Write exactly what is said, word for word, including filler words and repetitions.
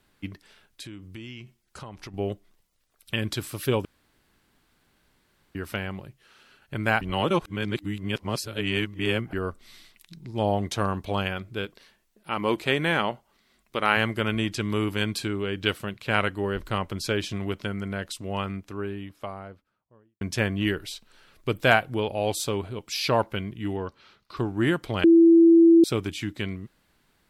to be comfortable and to fulfill your family. And that your long-term plan, that I'm okay now, but I am going to need to move into a different category of compensation within the next one, three, five, or even ten years. But that will also help sharpen your career plan so that you can